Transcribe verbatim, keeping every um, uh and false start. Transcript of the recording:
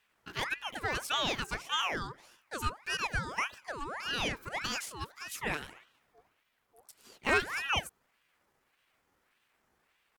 I think the result as a whole is a bit of a remarkable year for the nation of Israel. Our